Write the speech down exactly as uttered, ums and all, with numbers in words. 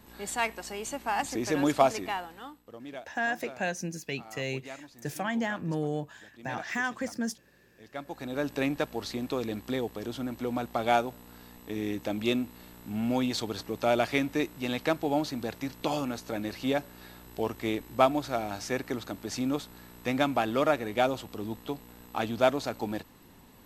Exacto, se dice fácil, se dice pero muy es fácil. ¿No? Perfect person to speak to to find out more about how Christmas. El campo genera el treinta por ciento del empleo, pero es un empleo mal pagado, eh, también muy sobreexplotada la gente, y en el campo vamos a invertir toda nuestra energía porque vamos a hacer que los campesinos tengan valor agregado a su producto, ayudarlos a comer.